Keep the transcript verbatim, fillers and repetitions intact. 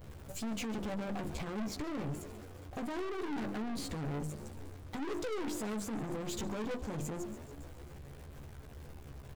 future together of telling stories, evaluating our own stories, and lifting ourselves and others to greater places